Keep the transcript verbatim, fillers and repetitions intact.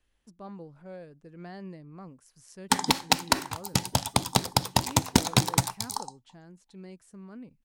Bumble heard that a man named Monks was searching for a million dollars. He thought he had a capital chance to make some money.